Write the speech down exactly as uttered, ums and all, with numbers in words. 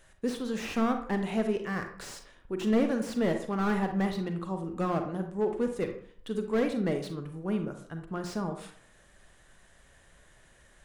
This was a sharp and heavy axe, which Nayland Smith, when I had met him in Covent Garden, had brought with him, to the great amazement of Weymouth and myself.